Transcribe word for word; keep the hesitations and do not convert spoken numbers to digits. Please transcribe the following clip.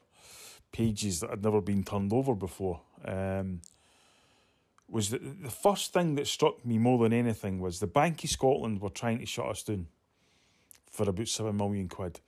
pages that had never been turned over before. Um, was that the first thing that struck me more than anything was the Bank of Scotland were trying to shut us down for about seven million quid.